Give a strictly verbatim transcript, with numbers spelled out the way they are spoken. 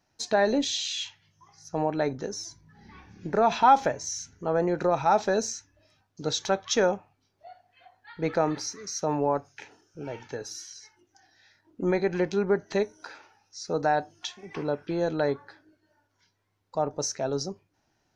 stylish, somewhat like this. Draw half S. Now when you draw half S, the structure becomes somewhat like this. Make it little bit thick so that it will appear like corpus callosum.